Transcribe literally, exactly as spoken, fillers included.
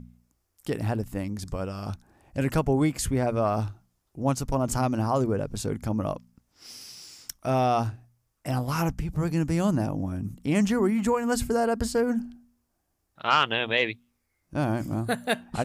getting ahead of things, but uh, in a couple of weeks we have a Once Upon a Time in Hollywood episode coming up. Uh, and a lot of people are going to be on that one. Andrew, were you joining us for that episode? I don't know, maybe. All right, well. I